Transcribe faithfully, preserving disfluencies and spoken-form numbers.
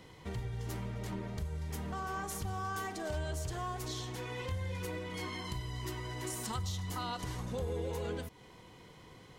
A spider's touch, such a cold